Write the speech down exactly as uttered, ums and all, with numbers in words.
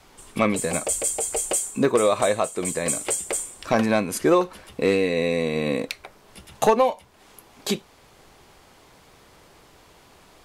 まあみたいな。で、これはハイハットみたいな感じなんですけど、えー、このキッ